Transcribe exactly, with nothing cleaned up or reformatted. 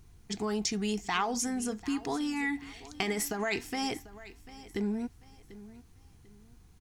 there's going to be thousands of people here and it's the right fit, then